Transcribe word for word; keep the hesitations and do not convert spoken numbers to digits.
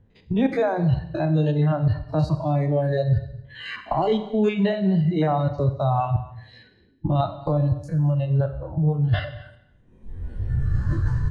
Nykyään tämmöinen ihan tasapainoinen aikuinen ja tota, mä koen, että semmoinen mun